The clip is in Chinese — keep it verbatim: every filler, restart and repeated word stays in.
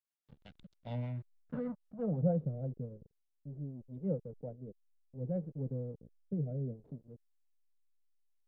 哦，这边这边我突然想到一个，就是里面有个观念，我在我的最讨厌勇气里面